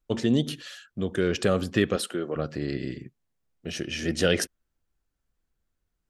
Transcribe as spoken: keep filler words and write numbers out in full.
clinique. Donc, euh, je t'ai invité parce que voilà, t'es, je, je vais dire